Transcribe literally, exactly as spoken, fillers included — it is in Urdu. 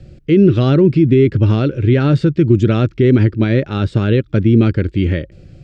ان غاروں کی دیکھ بھال ریاست گجرات کے محکمہ آثار قدیمہ کرتی ہے۔